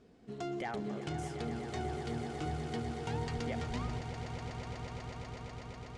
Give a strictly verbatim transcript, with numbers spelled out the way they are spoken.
Downloads. Yep.